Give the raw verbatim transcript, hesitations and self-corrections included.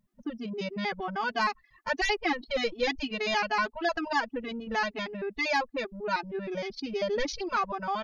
သူကြီးနေနဲ့ပေါ့နော်ဒါအတိုက်ခံဖြစ်ရက်တီကလေးရတာကုလသမဂ္ဂအထွေထွေညီလာခံတွေကိုတက်ရောက်ခဲ့ဘူးတာမျိုးတွေလည်းရှိတယ်လက်ရှိမှာပေါ့နော်